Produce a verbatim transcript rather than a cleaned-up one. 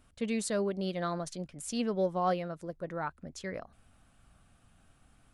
To do so would need an almost inconceivable volume of liquid rock material.